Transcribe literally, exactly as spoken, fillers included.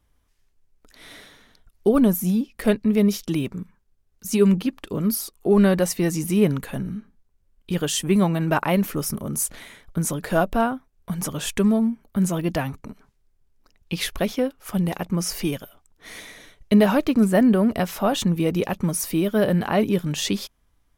Ohne sie könnten wir nicht leben. Sie umgibt uns, ohne dass wir sie sehen können. Ihre Schwingungen beeinflussen uns, unsere Körper, unsere Stimmung, unsere Gedanken. Ich spreche von der Atmosphäre. In der heutigen Sendung erforschen wir die Atmosphäre in all ihren Schichten